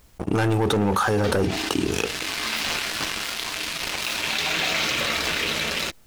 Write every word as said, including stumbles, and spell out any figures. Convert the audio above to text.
何事にも代え難いっていう